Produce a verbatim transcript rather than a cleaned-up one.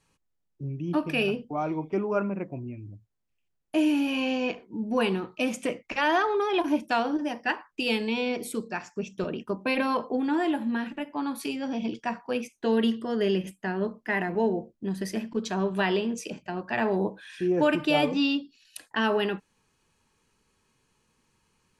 Ok. indígena o algo, ¿qué lugar me recomienda? Eh, bueno, este, cada uno de los estados de acá tiene su casco histórico, pero uno de los más reconocidos es el casco histórico del estado Carabobo. No sé si has escuchado Valencia, estado Carabobo, Sí, he porque escuchado. allí, ah, bueno,